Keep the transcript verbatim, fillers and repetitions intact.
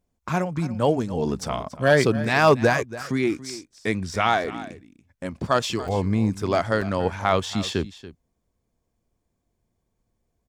I don't be knowing all the time. Right. So now that creates anxiety and pressure on me to let her know how she should